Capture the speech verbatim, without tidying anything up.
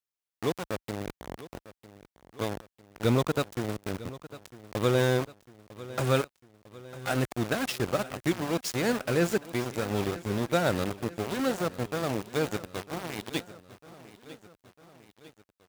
לא כתבתי, לא כתבתי, לא, גם לא כתבתי, גם לא כתבתי, אבל, אבל, אבל, הנקודה שבה אפילו לא ציין על איזה כביש זה אמור להיות מנוגן, אנחנו קוראים לזה הפונטלה מודברת, זה בכלל בעברית.